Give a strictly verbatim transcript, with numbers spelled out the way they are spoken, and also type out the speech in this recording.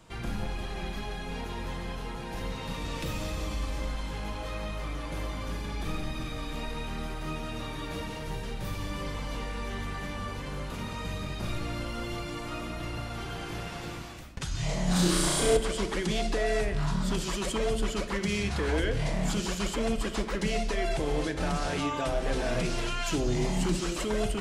Su suscribite, su su su su su suscribite, su su su su su suscribite, comenta y dale like, su su su su su